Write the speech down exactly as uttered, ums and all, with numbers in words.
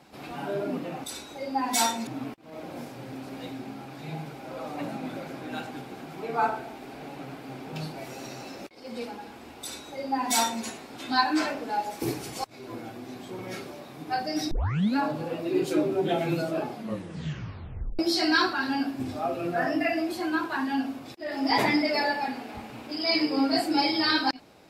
நிமிஷம் தான் பண்ணணும், ரெண்டரை நிமிஷம் தான் பண்ணணும். ரெண்டு வேலை பண்ணணும். இல்லைன்னு ஸ்மெல்லாம்